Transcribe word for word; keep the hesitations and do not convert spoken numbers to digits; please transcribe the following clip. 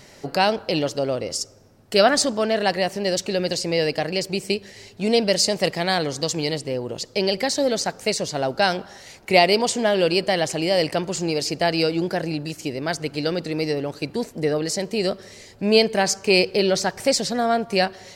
UCAM en Los Dolores, que van a suponer la creación de dos kilómetros y medio de carriles bici y una inversión cercana a los dos millones de euros. En el caso de los accesos a la UCAM, crearemos una glorieta en la salida del campus universitario y un carril bici de más de kilómetro y medio de longitud de doble sentido, mientras que en los accesos a Navantia